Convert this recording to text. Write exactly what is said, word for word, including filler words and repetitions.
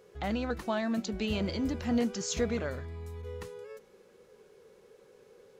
Any requirement to be an independent distributor.